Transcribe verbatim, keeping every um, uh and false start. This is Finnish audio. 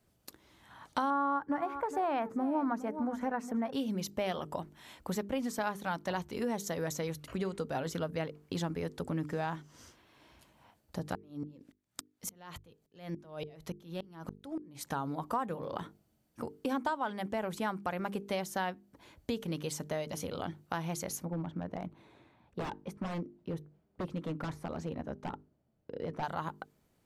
Uh, no ehkä se, että mä huomasin, että musta heräsi sellainen ihmispelko. Kun se Prinsessa astronautti lähti yhdessä yössä, just kun YouTube oli silloin vielä isompi juttu kuin nykyään. Tota, niin, se lähti lentoon ja yhtäkkiä jengi alkoi tunnistaa mua kadulla. Ihan tavallinen perusjamppari. Mäkin tein jossain piknikissä töitä silloin, vai Hesessä, kummassa mä tein. Ja sitten mä olin just piknikin kassalla siinä tota, jotain rah-